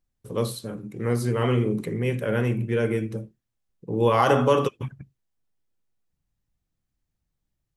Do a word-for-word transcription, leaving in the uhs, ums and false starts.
خلاص يعني نزل عامل كمية أغاني كبيرة جدا. وعارف برضه.